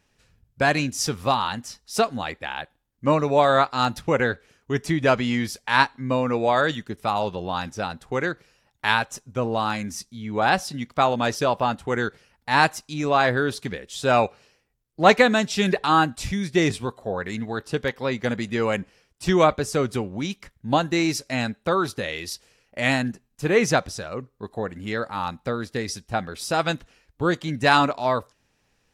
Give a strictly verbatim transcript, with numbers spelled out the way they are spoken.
Betting Savant, something like that. Monawara on Twitter with two W's, at Monawara. You could follow the lines on Twitter at The Lines U S, and you can follow myself on Twitter at Eli Herskovich. So, like I mentioned on Tuesday's recording, we're typically going to be doing two episodes a week, Mondays and Thursdays. And today's episode, recording here on Thursday, September seventh, breaking down our